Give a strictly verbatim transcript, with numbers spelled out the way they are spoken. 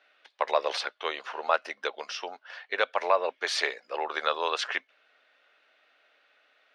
Parlar del sector informàtic de consum era parlar del P C, de l'ordinador d'escriptori.